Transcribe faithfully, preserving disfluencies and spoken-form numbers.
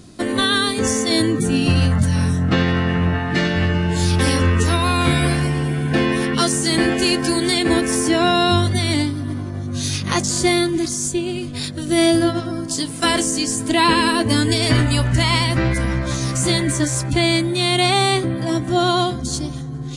mai sentita, e poi ho sentito un'emozione accendersi veloce, farsi strada nel mio petto senza spegnere la voce.